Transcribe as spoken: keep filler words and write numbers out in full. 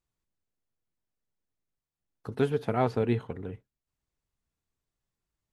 كنتوش بتفرقعوا صواريخ ولا ايه؟